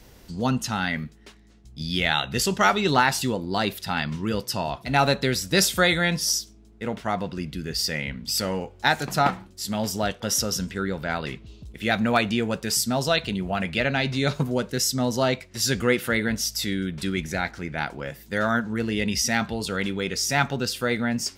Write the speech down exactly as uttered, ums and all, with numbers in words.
one time. Yeah, this will probably last you a lifetime, real talk. And now that there's this fragrance, it'll probably do the same. So at the top, smells like Qissa's Imperial Valley. If you have no idea what this smells like and you want to get an idea of what this smells like, this is a great fragrance to do exactly that with. There aren't really any samples or any way to sample this fragrance.